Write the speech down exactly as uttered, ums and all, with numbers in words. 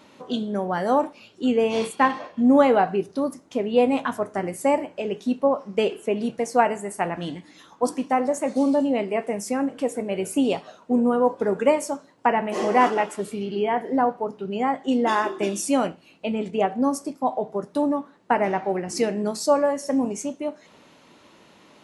innovador y de esta nueva virtud que viene a fortalecer el equipo de Felipe Suárez de Salamina. Hospital de segundo nivel de atención que se merecía un nuevo progreso para mejorar la accesibilidad, la oportunidad y la atención en el diagnóstico oportuno para la población, no solo de este municipio,